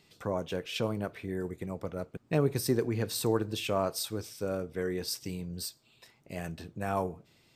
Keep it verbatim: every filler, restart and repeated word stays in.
project showing up here. We can open it up and we can see that we have sorted the shots with uh, various themes. And now